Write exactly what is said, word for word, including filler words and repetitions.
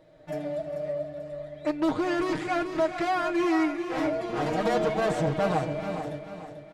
انه غيري خان مكاني. قناة النصر طبعا.